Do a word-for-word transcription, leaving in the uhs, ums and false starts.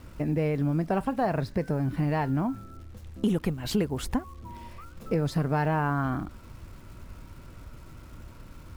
Del momento, la falta de respeto en general, ¿no? ¿Y lo que más le gusta? Eh, observar a,